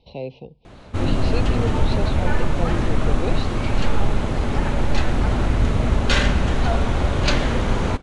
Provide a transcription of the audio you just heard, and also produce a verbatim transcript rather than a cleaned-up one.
geven. Dus je zit in het proces van ik ben niet bewust.